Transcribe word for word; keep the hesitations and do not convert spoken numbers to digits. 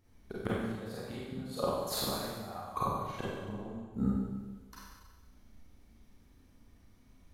wenn ich das Ergebnis auf zwei Nachkommastellen unten